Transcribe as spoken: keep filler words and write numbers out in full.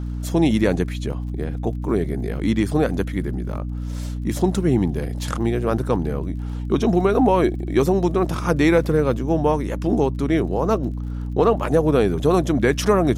손이 일이 안 잡히죠. 예, 거꾸로 얘기했네요. 일이 손에 안 잡히게 됩니다. 이 손톱의 힘인데 참 이게 좀 안타깝네요. 요즘 보면은 뭐 여성분들은 다 네일 아트를 해가지고 막 예쁜 것들이 워낙 워낙 많이 하고 다니죠. 저는 좀 내추럴한 게